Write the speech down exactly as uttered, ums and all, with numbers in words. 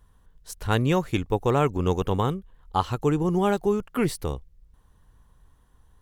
স্থানীয় শিল্পকলাৰ গুণগত মান আশা কৰিব নোৱাৰাকৈ উৎকৃষ্ট।